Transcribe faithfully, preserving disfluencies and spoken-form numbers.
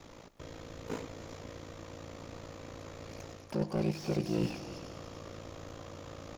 Токарев Сергей.